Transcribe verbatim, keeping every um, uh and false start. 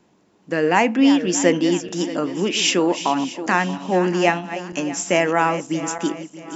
The library recently did a roadshow on Tan Howe Liang and Sarah Winstedt.